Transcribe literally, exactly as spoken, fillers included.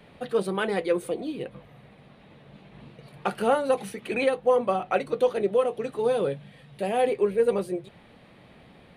wake wa zamani hajamfanyia. Akaanza kufikiria kwamba alikotoka ni bora kuliko wewe, tayari unatengeneza mazingira